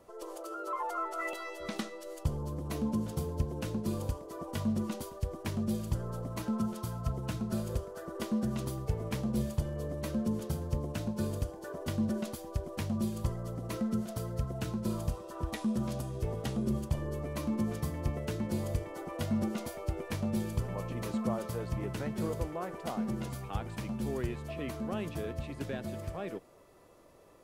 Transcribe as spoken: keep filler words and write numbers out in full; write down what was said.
As the adventure of a lifetime as Parks Victoria's chief ranger she's about to trade